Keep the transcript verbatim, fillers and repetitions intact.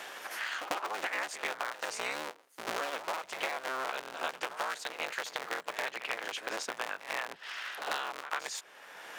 I wanted to ask you about this. You really brought together a, a diverse and interesting group of educators for this event, and um, I was